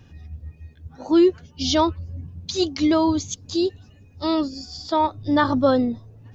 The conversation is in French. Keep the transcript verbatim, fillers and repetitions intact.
Rue Jean Pigloski, onze, cent Narbonne